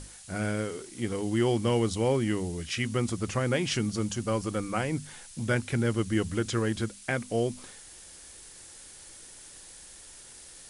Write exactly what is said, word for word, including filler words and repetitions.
Uh, you know, we all know as well your achievements with the Tri-Nations in two thousand nine. That can never be obliterated at all.